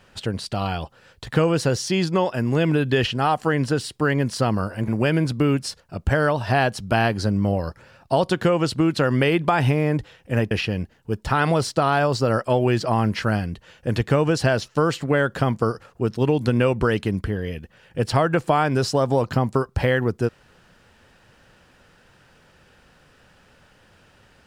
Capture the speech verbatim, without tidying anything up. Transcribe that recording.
Western style. Tecovas has seasonal and limited edition offerings this spring and summer, and women's boots, apparel, hats, bags, and more. All Tecovas boots are made by hand in addition, with timeless styles that are always on trend. And Tecovas has first wear comfort with little to no break-in period. It's hard to find this level of comfort paired with this